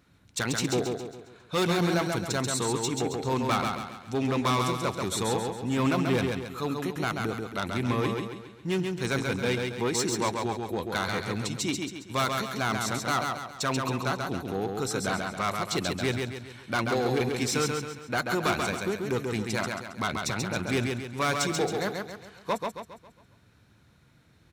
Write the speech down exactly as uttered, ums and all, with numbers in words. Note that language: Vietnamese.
Trắng chi bộ. Hơn hai mươi lăm phần trăm số chi bộ thôn bản vùng đồng bào dân tộc thiểu số nhiều năm liền không kết nạp được đảng viên mới. Nhưng thời gian gần đây, với sự vào cuộc của cả hệ thống chính trị và cách làm sáng tạo trong công tác củng cố cơ sở đảng và phát triển đảng viên, Đảng bộ huyện Kỳ Sơn đã cơ bản giải quyết được tình trạng bản trắng đảng viên và chi bộ ghép, góp